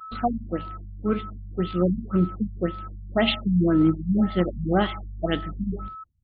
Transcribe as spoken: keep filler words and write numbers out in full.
ҳалқәаз, урҭ гәыжәларықәымҭәыкәа, ҳәашьҭамланы избанзар, Аллаҳ ҳаракӡам.